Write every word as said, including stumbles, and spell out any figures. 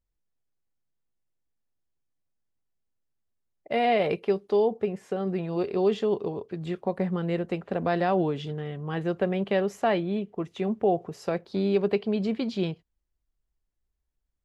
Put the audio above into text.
É, é que eu tô pensando em ho- hoje, eu, eu- de qualquer maneira, eu tenho que trabalhar hoje, né? Mas eu também quero sair, curtir um pouco. Só que eu vou ter que me dividir.